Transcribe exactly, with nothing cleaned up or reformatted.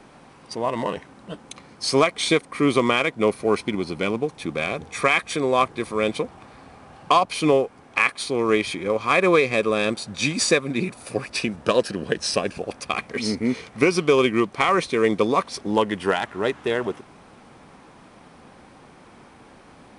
It's a lot of money. Select Shift Cruise-O-Matic, no four-speed was available, too bad. Traction lock differential, optional axle ratio, hideaway headlamps, G seventy-eight fourteen belted white sidewall tires, mm-hmm. visibility group, power steering, deluxe luggage rack right there with